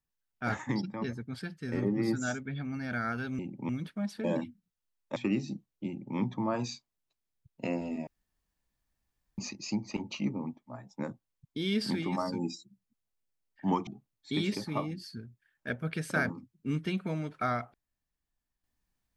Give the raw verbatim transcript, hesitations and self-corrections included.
Ah, com Então, certeza, com certeza. Um eles funcionário bem remunerado é mu- e, muito mais é, feliz. é feliz e muito mais se, se incentiva muito mais, né? Isso, Muito isso, mais motivo. Isso que a gente quer isso, falar. isso. É porque, sabe, Uhum. não tem como a,